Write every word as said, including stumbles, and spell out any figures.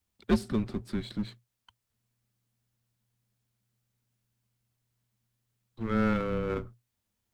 Estland tatsächlich. Äh,